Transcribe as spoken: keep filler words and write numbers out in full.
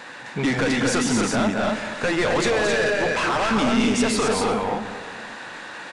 일까지 있었습니다. 그러니까 이게 어제 뭐 바람이 셌어요.